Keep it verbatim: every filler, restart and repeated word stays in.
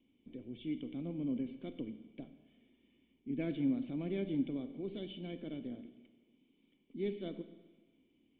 てほしいと頼むのですかと言った。ユダヤ人はサマリア人とは交際しないからである。イエスは